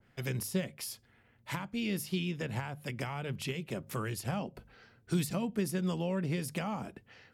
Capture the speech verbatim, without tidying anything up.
And six, happy is he that hath the God of Jacob for his help, whose hope is in the Lord his God,